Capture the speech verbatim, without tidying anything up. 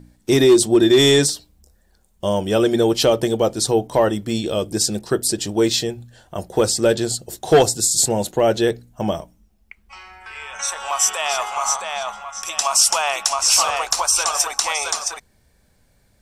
it is what it is. Um, y'all let me know what y'all think about this whole Cardi B, uh, this in the Crip situation. I'm Quest Legends. Of course, this is the Slums Project. I'm out. Yeah, check my style, my style, peek my swag, my swag, Quest Legends to the game.